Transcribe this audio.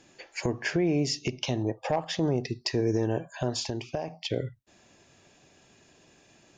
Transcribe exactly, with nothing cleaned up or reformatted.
For trees, it can be approximated to within a constant factor.